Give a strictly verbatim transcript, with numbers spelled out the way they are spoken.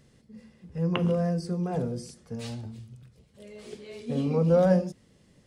El mundo en su mano está. El mundo en